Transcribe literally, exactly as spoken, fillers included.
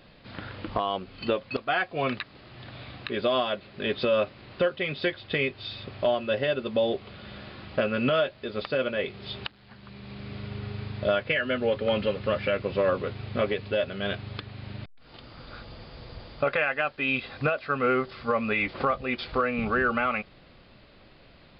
Um, the, the back one is odd. It's a thirteen sixteenths on the head of the bolt, and the nut is a seven eighths. Uh, I can't remember what the ones on the front shackles are, but I'll get to that in a minute. Okay, I got the nuts removed from the front leaf spring rear mounting.